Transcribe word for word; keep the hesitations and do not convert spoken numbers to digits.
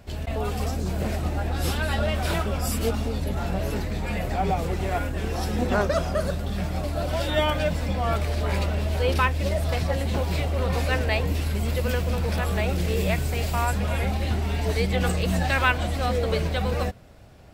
তো এই মার্কেটে স্পেশালি সবজির কোনো দোকান নাই, ভেজিটেবলের কোনো দোকান নাই, এই একটাই পাওয়া গেছে। এই জন্য এখানকার মানুষের অত ভেজিটেবল